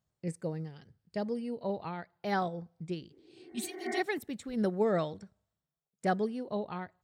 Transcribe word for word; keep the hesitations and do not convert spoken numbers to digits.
is going on. W O R L D. You see the difference between the world, W O R